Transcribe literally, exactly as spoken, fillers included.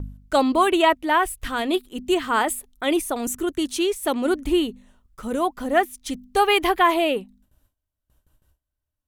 कंबोडियातला स्थानिक इतिहास आणि संस्कृतीची समृद्धी खरोखरच चित्तवेधक आहे.